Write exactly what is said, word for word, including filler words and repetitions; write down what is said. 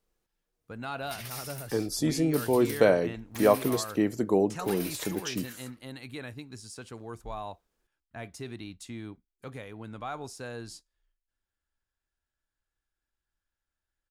But not us. Not us. And seizing we the boy's bag, the alchemist gave the gold coins to the chief. And, and, and again, I think this is such a worthwhile activity to, okay, when the Bible says,